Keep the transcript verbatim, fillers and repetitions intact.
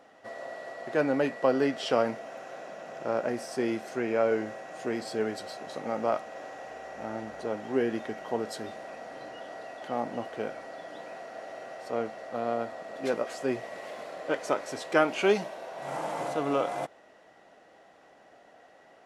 Again, they're made by Leadshine, uh, A C three oh three series or something like that, and uh, really good quality. Can't knock it. So uh, yeah, that's the X-axis gantry. Let's have a look.